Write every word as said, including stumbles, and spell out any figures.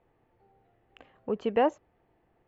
у тебя